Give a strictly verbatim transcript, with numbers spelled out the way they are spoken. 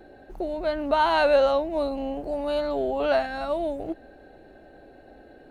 กูเป็นบ้าไปแล้วมึงกูไม่รู้แล้ว